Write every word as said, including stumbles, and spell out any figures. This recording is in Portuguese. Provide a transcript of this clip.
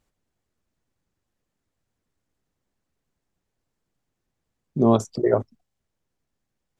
Nossa, que legal.